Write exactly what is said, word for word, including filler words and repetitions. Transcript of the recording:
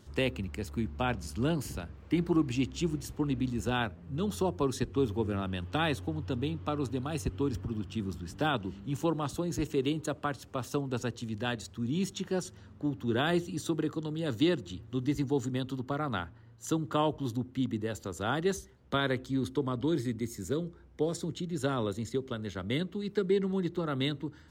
técnicas que o IPARDES lança têm por objetivo disponibilizar, não só para os setores governamentais, como também para os demais setores produtivos do Estado, informações referentes à participação das atividades turísticas, culturais e sobre a economia verde no desenvolvimento do Paraná. São cálculos do P I B destas áreas para que os tomadores de decisão possam utilizá-las em seu planejamento e também no monitoramento